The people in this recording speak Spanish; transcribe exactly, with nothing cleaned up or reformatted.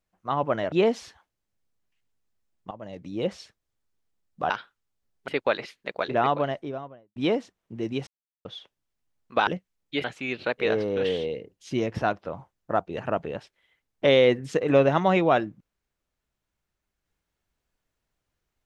Vamos a poner diez. Vamos a poner diez. Vale. Ah, sí, ¿cuál es? ¿De cuál es? Y, vamos, a poner, y vamos a poner diez de diez segundos. Vale. Y es así rápidas. Eh, sí, exacto. Rápidas, rápidas. Eh, lo dejamos igual.